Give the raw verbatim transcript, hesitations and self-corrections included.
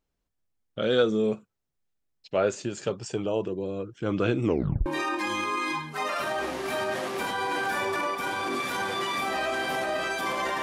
Hey, also, ich weiß, hier ist gerade ein bisschen laut, aber wir haben da hinten noch.